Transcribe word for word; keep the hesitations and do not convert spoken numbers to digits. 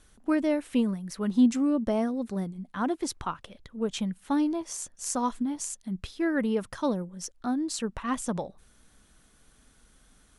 were their feelings when he drew a bale of linen out of his pocket, which in fineness, softness, and purity of color was unsurpassable.